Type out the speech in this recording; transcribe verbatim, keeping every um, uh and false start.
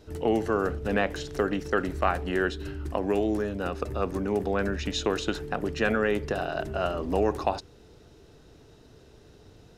Over the next thirty, thirty-five years, a roll-in of, of renewable energy sources that would generate uh, a lower cost